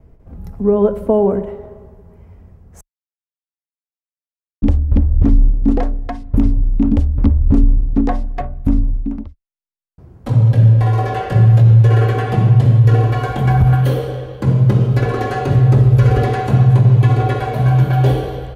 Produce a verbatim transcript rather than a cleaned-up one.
Roll it forward.